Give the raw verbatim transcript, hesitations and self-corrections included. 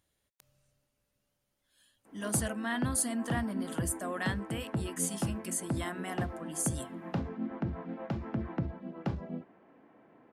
Los hermanos entran en el restaurante y exigen que se llame a la policía.